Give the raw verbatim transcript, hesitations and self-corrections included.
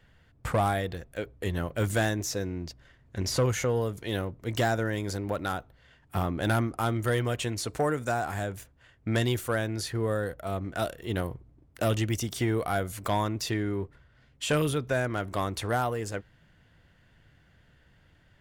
pride, uh, you know, events and and social, you know, gatherings and whatnot. Um, and I'm I'm very much in support of that. I have many friends who are, um, uh, you know, L G B T Q. I've gone to shows with them. I've gone to rallies. I've